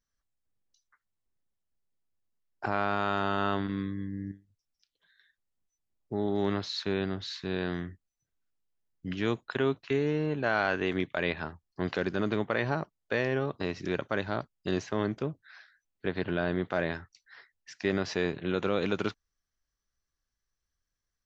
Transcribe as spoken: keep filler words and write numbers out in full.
Am, uh, no sé, no sé. Yo creo que la de mi pareja. Aunque ahorita no tengo pareja, pero eh, si tuviera pareja en este momento, prefiero la de mi pareja. Es que no sé, el otro, el otro es